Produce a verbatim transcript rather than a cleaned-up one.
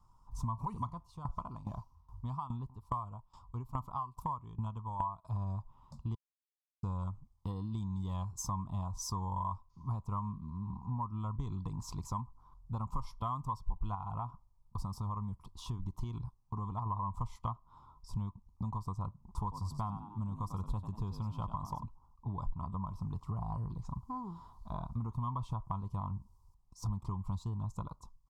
Så man, man kan inte köpa det längre. Men jag hann lite före. Och det, framförallt var det när det var eh, lite, eh, linje som är så, vad heter de, modular buildings liksom. Där de första inte var så populära. Och sen så har de gjort tjugo till. Och då vill alla ha de första. Så nu, de kostar så här tvåtusen spänn. Men nu kostar det trettio tusen att köpa en sån. Oöppnad, de har liksom blivit rare liksom. Mm. Eh, men då kan man bara köpa en likadan som en klon från Kina istället.